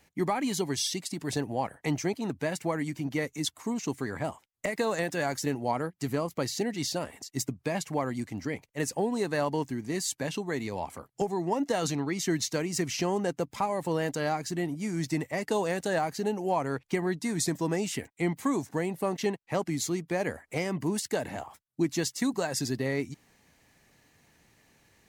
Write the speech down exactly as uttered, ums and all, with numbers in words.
Your body is over sixty percent water, and drinking the best water you can get is crucial for your health. Echo Antioxidant Water, developed by Synergy Science, is the best water you can drink, and it's only available through this special radio offer. Over one thousand research studies have shown that the powerful antioxidant used in Echo Antioxidant Water can reduce inflammation, improve brain function, help you sleep better, and boost gut health. With just two glasses a day...